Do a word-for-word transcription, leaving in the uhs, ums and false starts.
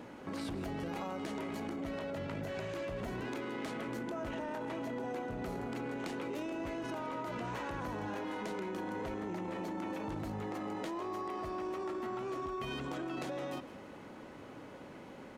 Sweet darling, but having love is all I feel. Ooh,